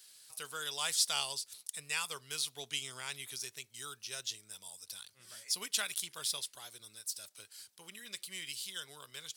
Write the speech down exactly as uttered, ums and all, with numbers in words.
their very lifestyles, and now they're miserable being around you because they think you're judging them all the time. Right. So we try to keep ourselves private on that stuff. But but when you're in the community here and we're a ministry,